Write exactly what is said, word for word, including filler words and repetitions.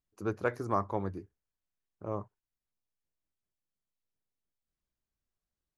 بتركز مع الكوميدي. اه.